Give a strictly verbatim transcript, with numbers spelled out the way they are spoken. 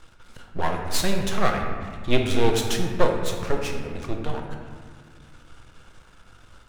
while at the same time he observes two boats approaching the little dock.